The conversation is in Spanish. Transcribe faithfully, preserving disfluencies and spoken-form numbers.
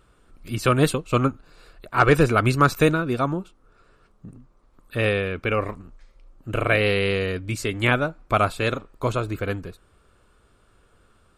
Y son eso, son a veces la misma escena, digamos, eh, pero rediseñada para ser cosas diferentes.